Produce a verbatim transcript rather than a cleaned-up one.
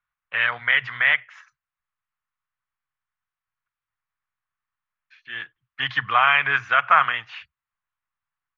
É o Mad Max, Peaky Blinders, exatamente.